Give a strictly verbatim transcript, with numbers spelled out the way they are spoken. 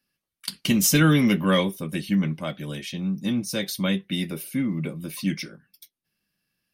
Considering the growth of the human population, insects might be the food of the future.